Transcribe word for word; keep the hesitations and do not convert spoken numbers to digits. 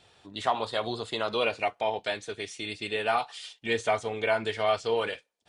diciamo, si è avuto fino ad ora, tra poco penso che si ritirerà. Lui è stato un grande giocatore,